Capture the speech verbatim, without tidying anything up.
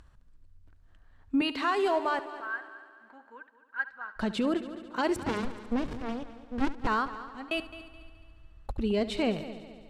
मिठाईઓમાં ગુગુડ અથવા ખજૂર, અરસી, મીઠાઈ, ભટ્ટા અને પ્રિય છે.